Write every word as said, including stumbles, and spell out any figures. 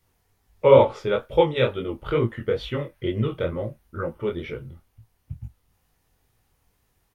Or, c'est la première de nos préoccupations et notamment l'emploi des jeunes.